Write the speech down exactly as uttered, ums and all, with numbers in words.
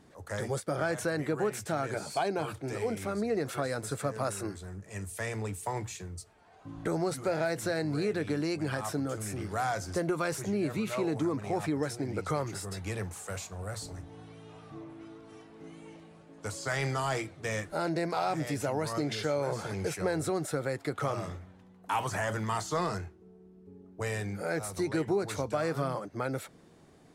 Du musst bereit sein, Geburtstage, Weihnachten und Familienfeiern zu verpassen. Du musst bereit sein, jede Gelegenheit zu nutzen, denn du weißt nie, wie viele du im Profi-Wrestling bekommst. An dem Abend dieser Wrestling-Show ist mein Sohn zur Welt gekommen. Als die Geburt vorbei war und meine